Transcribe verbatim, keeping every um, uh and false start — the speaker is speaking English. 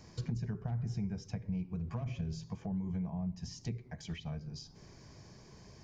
Consider practicing this technique with brushes before moving on to stick exercises.